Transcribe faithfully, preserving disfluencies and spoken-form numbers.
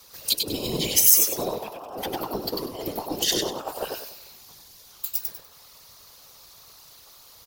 E disse quando todo mundo continuava.